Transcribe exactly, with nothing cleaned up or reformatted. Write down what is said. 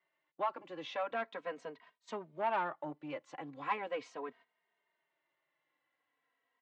Welcome to the show, Doctor Vincent. So what are opiates and why are they so...